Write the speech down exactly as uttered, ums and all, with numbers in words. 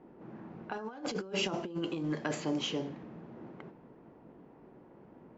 I want to go shopping in Asuncion.